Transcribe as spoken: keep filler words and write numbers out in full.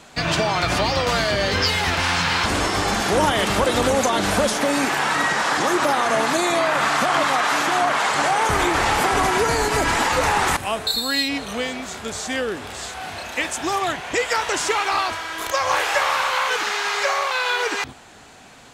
Antoine, a follow away. Bryant putting a move on Christie. Rebound O'Neal. Coming up short. Horry for the win. Yes! A three wins the series. It's Lillard. He got the shot off. Lillard, good! Good!